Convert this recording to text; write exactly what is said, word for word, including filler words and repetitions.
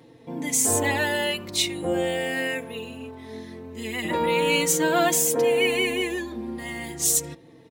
the sanctuary, there is a stillness